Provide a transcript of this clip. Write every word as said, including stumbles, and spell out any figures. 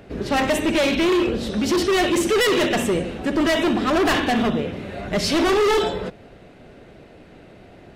সবার কাছ থেকে এটাই বিশেষ করে স্টুডেন্টের কাছে যে তোমরা একজন ভালো ডাক্তার হবে সেবামূলক